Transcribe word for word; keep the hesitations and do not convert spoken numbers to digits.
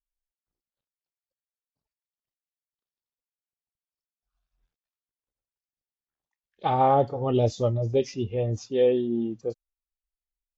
Ah, como las zonas de exigencia y pues,